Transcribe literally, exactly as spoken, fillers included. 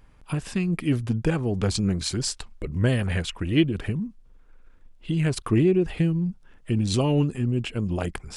I think if the devil doesn't exist, but man has created him, he has created him in his own image and likeness.